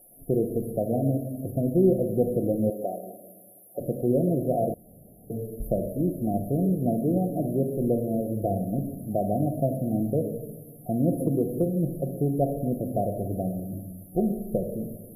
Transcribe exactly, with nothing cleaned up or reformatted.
który przedstawiamy, znajduje odzwierciedlenie w danych. Oczekujemy, że argumenty przeciw naszym znajdują odzwierciedlenie w danych, badaniach konsumentów, a nie w subiektywnych odczuciach niepopartych danymi. Punkt trzeci.